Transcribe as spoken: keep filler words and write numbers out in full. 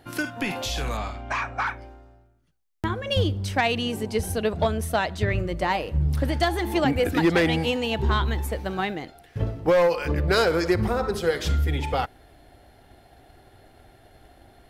The Bachelor. How many tradies are just sort of on site during the day? Because it doesn't feel like there's much happening in the apartments at the moment. Well, no, the apartments are actually finished, but